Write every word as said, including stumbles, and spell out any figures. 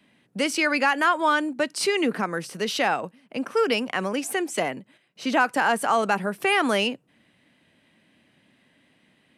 This year, we got not one, but two newcomers to the show, including Emily Simpson. She talked to us all about her family,